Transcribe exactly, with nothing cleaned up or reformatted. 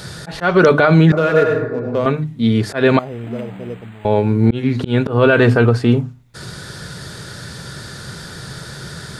Ya, pero acá mil dólares es un montón y sale más de mil dólares, sale como mil quinientos dólares, algo así.